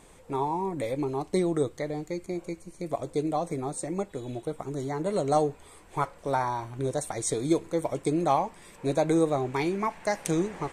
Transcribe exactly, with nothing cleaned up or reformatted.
nó để mà nó tiêu được cái cái cái cái cái, cái vỏ trứng đó thì nó sẽ mất được một cái khoảng thời gian rất là lâu, hoặc là người ta phải sử dụng cái vỏ trứng đó, người ta đưa vào máy móc các thứ, hoặc